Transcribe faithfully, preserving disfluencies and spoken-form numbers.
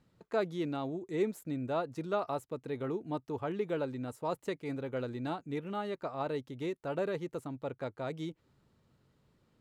ಅದಕ್ಕಾಗಿಯೇ ನಾವು ಏಮ್ಸ್ ನಿಂದ ಜಿಲ್ಲಾ ಆಸ್ಪತ್ರೆಗಳು ಮತ್ತು ಹಳ್ಳಿಗಳಲ್ಲಿನ ಸ್ವಾಸ್ಥ್ಯ ಕೇಂದ್ರಗಳಲ್ಲಿನ ನಿರ್ಣಾಯಕ ಆರೈಕೆಗೆ ತಡೆರಹಿತ ಸಂಪರ್ಕಕ್ಕಾಗಿ